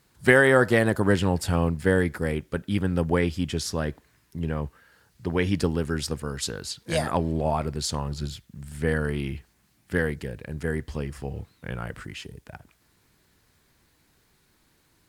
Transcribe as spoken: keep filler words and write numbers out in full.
Very organic, original tone, very great. But even the way he just like, you know, the way he delivers the verses yeah. and a lot of the songs is very, very good and very playful. And I appreciate that.